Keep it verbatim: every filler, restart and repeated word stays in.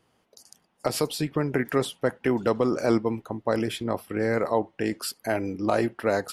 A subsequent retrospective double album compilation of rare outtakes and live tracks